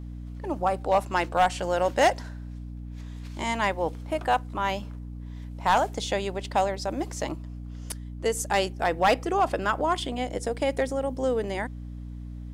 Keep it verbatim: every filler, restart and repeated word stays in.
I'm going to wipe off my brush a little bit, and I will pick up my palette to show you which colors I'm mixing. This, I, I wiped it off. I'm not washing it. It's okay if there's a little blue in there.